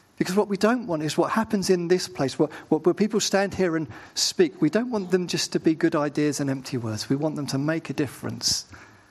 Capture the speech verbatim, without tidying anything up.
Because what we don't want is what happens in this place, what, what, where people stand here and speak. We don't want them just to be good ideas and empty words. We want them to make a difference.